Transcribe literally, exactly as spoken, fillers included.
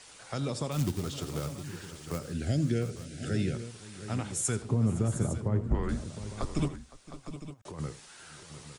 هلا صار عنده كل الشغلات، فالهنجر غير. انا حسيت كونر داخل على الفايت معي حتى لو كونر